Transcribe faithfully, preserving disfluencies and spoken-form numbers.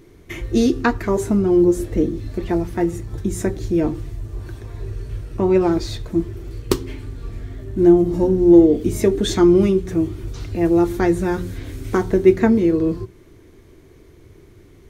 E a calça não gostei, porque ela faz isso aqui, ó. Ó o elástico. Não rolou. E se eu puxar muito, ela faz a pata de camelo.